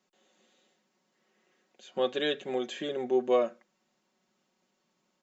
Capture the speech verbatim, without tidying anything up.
смотреть мультфильм буба